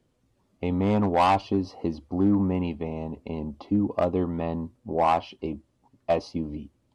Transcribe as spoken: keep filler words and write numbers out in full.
A man washes his blue minivan and two other men wash a S U V.